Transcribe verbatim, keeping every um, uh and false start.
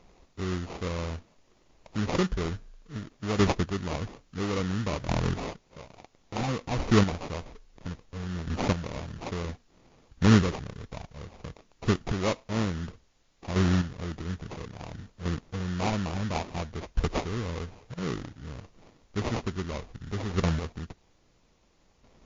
is, uh, I mean, simply, what is the good life? And what I mean by that is, uh, I, I feel myself kind of owning somewhere, I'm sure many resonate with that, right? But to, to what end are you, are you doing things right now? And, and in my mind, I had this picture of, hey, you know, this is the good life, and this is what I'm working